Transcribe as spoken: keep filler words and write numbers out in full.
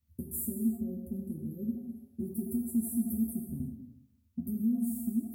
excel point org était accessible gratuitement. Devant